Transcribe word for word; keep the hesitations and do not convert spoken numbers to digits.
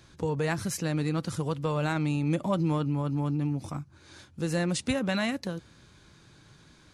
פה ביחס למדינות אחרות בעולם היא מאוד מאוד מאוד מאוד נמוכה. וזה משפיע בין היתר.